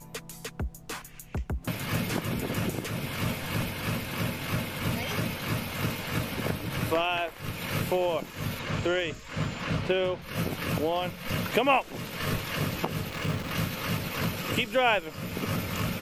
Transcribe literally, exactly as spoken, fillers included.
Five, four, three, two, one. Come on. Keep driving.